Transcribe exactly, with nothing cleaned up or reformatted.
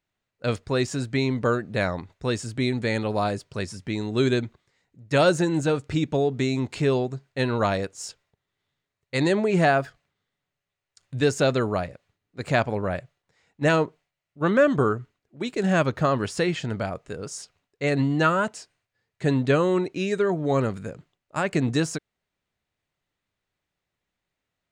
of places being burnt down, places being vandalized, places being looted, dozens of people being killed in riots. And then we have this other riot, the Capitol riot. Now, remember, we can have a conversation about this and not condone either one of them. I can disagree.